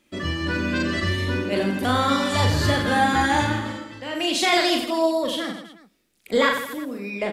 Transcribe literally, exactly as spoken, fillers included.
Elle entend la savane de Michel Rivecauche, la foule